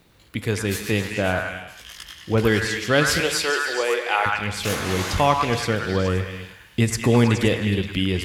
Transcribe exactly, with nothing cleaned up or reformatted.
because they think that whether it's dressing a certain way, acting a certain way, talking a certain way, it's going to get me to be as